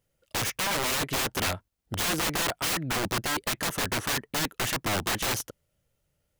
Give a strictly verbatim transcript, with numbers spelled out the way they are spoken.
अष्टविनायक यात्रा ज्या जाग्यार आठ गणपती एका फाटोफाट एक अशे पळोवपाचे आसता।